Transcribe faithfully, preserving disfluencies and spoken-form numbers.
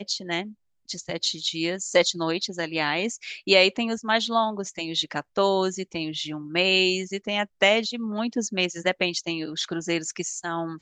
né? De sete dias, sete noites, aliás, e aí tem os mais longos, tem os de quatorze, tem os de um mês, e tem até de muitos meses, depende, tem os cruzeiros que são